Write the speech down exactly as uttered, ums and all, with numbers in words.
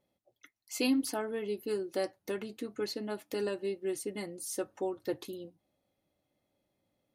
Same survey revealed that thirty-two percent of Tel Aviv residents support the team.